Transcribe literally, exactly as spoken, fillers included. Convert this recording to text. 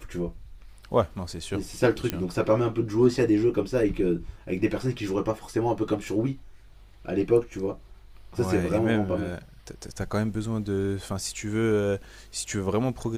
tu vois. Ouais, non, c'est sûr. Et c'est ça le truc, donc ça permet un peu de jouer aussi à des jeux comme ça avec, euh, avec des personnes qui joueraient pas forcément, un peu comme sur Wii à l'époque, tu vois. Ça, ouais, c'est vraiment même, pas mal. Euh, t'as, t'as quand même besoin de. Enfin, si tu veux, euh, si tu veux vraiment progresser